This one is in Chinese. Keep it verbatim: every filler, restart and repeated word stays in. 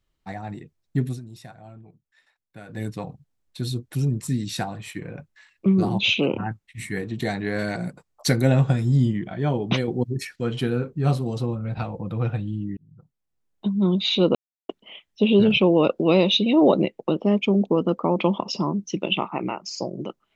打压你，又不是你想要的那种的那种，就是不是你自己想学的，然嗯，后是，拿去学，就感觉整个人很抑郁啊。要我没有我，我就觉得，要是我说我没他，我都会很抑郁。嗯，是的。就是就对，是我我也是，因为我那我在中国的高中好像基本上还蛮松的，